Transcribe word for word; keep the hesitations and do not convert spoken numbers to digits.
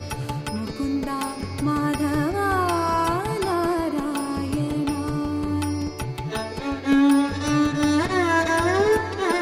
Mukunda Madhava